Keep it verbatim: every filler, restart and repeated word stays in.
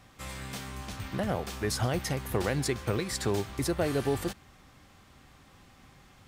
Now, this high-tech forensic police tool is available for